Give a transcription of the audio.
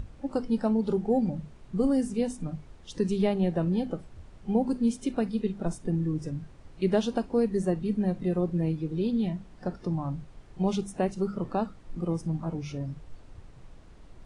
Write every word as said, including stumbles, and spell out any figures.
Ну, как никому другому, было известно, что деяния дамнетов могут нести погибель простым людям, и даже такое безобидное природное явление, как туман, может стать в их руках грозным оружием.